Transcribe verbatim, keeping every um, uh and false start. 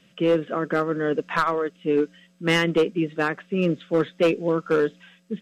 gives our governor the power to mandate these vaccines for state workers. The